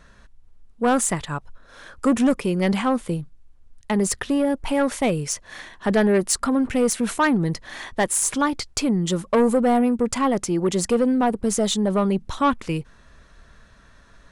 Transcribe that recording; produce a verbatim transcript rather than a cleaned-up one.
Well set up, good-looking and healthy, and his clear, pale face had under its commonplace refinement that slight tinge of overbearing brutality which is given by the possession of only partly